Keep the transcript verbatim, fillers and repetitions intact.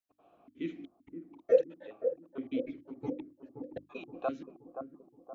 If it doesn't